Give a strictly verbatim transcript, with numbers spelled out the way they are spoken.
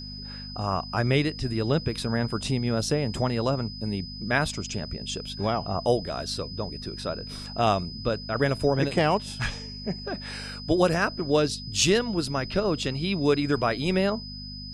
Uh, I made it to the Olympics and ran for Team U S A in twenty eleven in the Masters Championships. Wow. Uh, old guys, so don't get too excited. Um, but I ran a four-minute. It counts. But what happened was Jim was my coach, and he would either by email